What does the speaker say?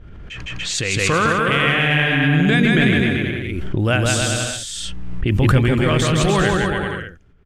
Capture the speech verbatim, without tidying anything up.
safer, and many, many, many less people coming across the border.